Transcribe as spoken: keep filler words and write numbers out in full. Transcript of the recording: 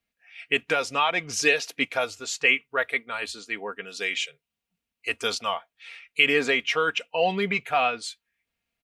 It does not exist because the state recognizes the organization. It does not. It is a church only because